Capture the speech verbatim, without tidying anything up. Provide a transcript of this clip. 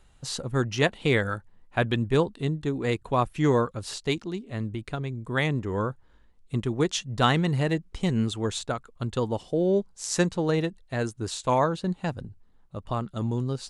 of her jet hair had been built into a coiffure of stately and becoming grandeur, into which diamond-headed pins were stuck until the whole scintillated as the stars in heaven upon a moonless